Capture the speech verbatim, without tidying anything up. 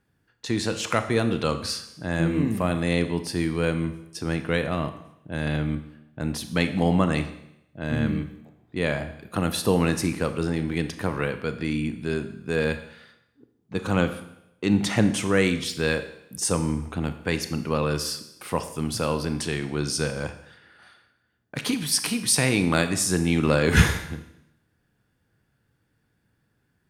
two such scrappy underdogs, um, mm. finally able to um, to make great art um, and make more money. Um, mm. Yeah, kind of Storm in a Teacup doesn't even begin to cover it, but the the the the kind of intense rage that some kind of basement dwellers frothed themselves into was. Uh, I keep keep saying like this is a new low.